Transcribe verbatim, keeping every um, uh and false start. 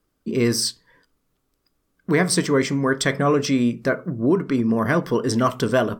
is we have a situation where technology that would be more helpful is not developed